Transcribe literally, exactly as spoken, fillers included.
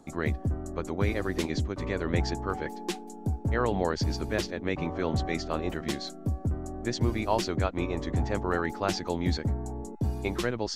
great, but the way everything is put together makes it perfect. Errol Morris is the best at making films based on interviews. This movie also got me into contemporary classical music. Incredible